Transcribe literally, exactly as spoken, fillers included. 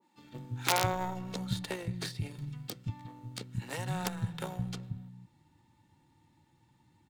I almost text you, and then I don't.